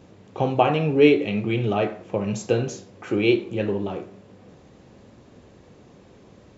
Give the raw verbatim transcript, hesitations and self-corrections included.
combining red and green light for instance create yellow light